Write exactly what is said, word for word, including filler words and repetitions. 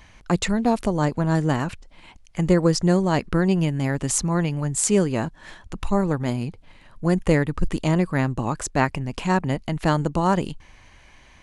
I turned off the light when I left, and there was no light burning in there this morning when Celia, the parlor maid, went there to put the anagram box back in the cabinet and found the body.